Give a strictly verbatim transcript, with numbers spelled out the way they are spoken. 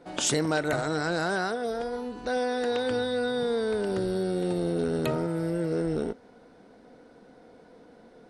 सिमरंत